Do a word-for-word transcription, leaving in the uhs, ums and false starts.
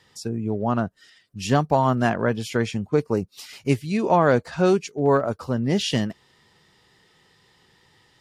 So you'll want to jump on that registration quickly. If you are a coach or a clinician,